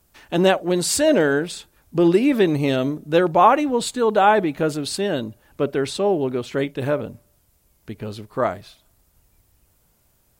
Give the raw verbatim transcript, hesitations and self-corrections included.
And that when sinners believe in him, their body will still die because of sin, but their soul will go straight to heaven because of Christ.